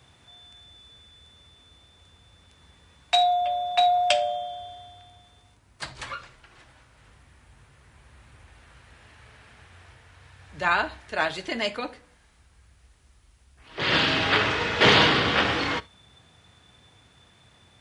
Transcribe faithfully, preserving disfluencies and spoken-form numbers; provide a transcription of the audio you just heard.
Da, tražite nekog?